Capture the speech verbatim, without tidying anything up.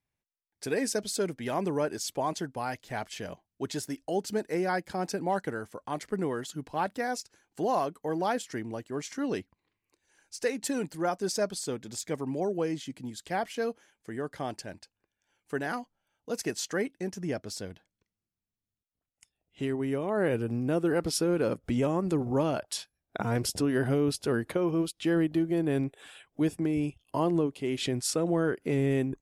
Today's episode of Beyond the Rut is sponsored by Capsho, which is the ultimate A I content marketer for entrepreneurs who podcast, vlog, or live stream like yours truly. Stay tuned throughout this episode to discover more ways you can use Capsho for your content. For now, let's get straight into the episode. Here we are at another episode of Beyond the Rut. I'm still your host or your co-host, Jerry Dugan, and with me on location somewhere in